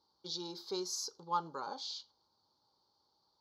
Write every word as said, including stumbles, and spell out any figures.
J'ai face one brush.